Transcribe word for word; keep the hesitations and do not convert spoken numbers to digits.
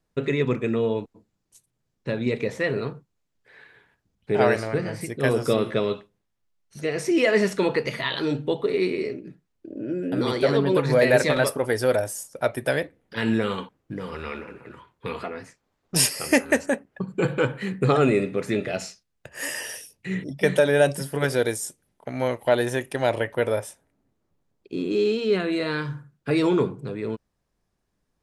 No quería porque no sabía qué hacer, ¿no? Ah, Pero bueno, después en así ese como, caso como, sí. como, ya, sí, a veces como que te jalan un poco y A mm, mí no, ya también no me pongo tocó bailar con resistencia. las bu- profesoras. ¿A ti también? Ah, no, no, no, no, no, no, no, jamás, jamás, jamás. No, ni por si un caso. ¿Y qué tal eran tus profesores? ¿Cómo, cuál es el que más recuerdas? Y había, había uno, había uno.